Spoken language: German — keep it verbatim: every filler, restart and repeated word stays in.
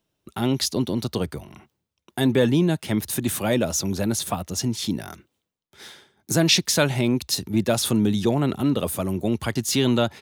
Angst und Unterdrückung. Ein Berliner kämpft für die Freilassung seines Vaters in China. Sein Schicksal hängt, wie das von Millionen anderer Falun Gong praktizierender,